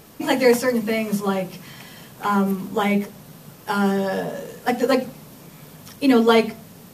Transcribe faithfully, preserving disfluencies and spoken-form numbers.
Like there are certain things like, um, like, uh, like, like, you know, like